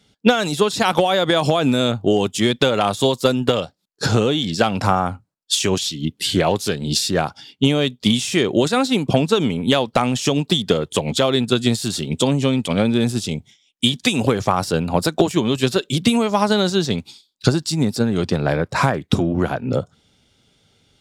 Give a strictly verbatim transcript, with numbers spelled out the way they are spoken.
那你说夏瓜要不要换呢？我觉得啦，说真的，可以让他休息调整一下，因为的确我相信彭政閔要当兄弟的总教练这件事情，中信兄弟总教练这件事情一定会发生。在过去我们都觉得这一定会发生的事情，可是今年真的有点来得太突然了。